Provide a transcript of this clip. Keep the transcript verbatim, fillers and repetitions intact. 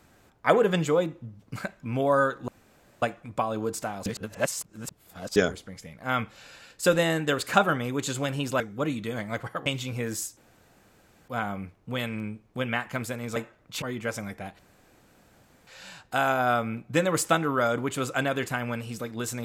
I would have enjoyed more like Bollywood style. That's, that's, that's yeah. Springsteen. Um, so then there was Cover Me, which is when he's like, what are you doing? Like, we're changing his, um, when, when Matt comes in, he's like, why are you dressing like that? Um, then there was Thunder Road, which was another time when he's like listening